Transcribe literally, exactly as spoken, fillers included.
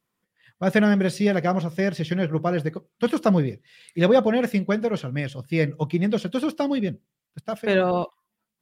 Va a hacer una membresía en la que vamos a hacer sesiones grupales de... Todo esto está muy bien. Y le voy a poner cincuenta euros al mes, o cien, o quinientos. Todo esto está muy bien. Está feo. Pero...